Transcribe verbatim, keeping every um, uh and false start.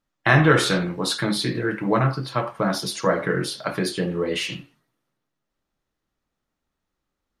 Anderson was considered one of the top-class strikers of his generation.